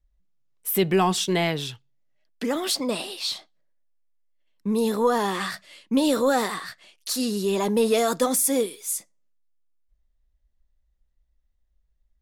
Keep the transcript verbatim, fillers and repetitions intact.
C'est Blanche-Neige. Blanche-Neige. Miroir, miroir, qui est la meilleure danseuse?